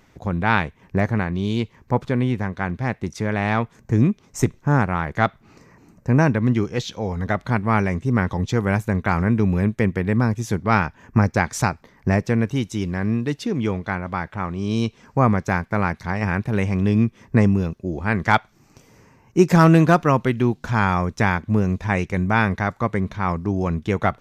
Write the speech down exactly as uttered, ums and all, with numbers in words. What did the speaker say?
คนได้และขณะนี้พบเจ้าหน้าที่ทางการแพทย์ติดเชื้อแล้วถึงสิบห้ารายครับทางด้าน ดับเบิลยู เอช โอ นะครับคาดว่าแหล่งที่มาของเชื้อไวรัสดังกล่าวนั้นดูเหมือนเป็นไปได้มากที่สุดว่ามาจากสัตว์และเจ้าหน้าที่จีนนั้นได้เชื่อมโยงการระบาดคราวนี้ว่ามาจากตลาดขายอาหารทะเลแห่งหนึ่งในเมืองอู่ฮั่นครับอีกข่าวหนึ่งครับเราไปดูข่าวจากเมืองไทยกันบ้างครับก็เป็นข่าวด่วนเกี่ยวกับ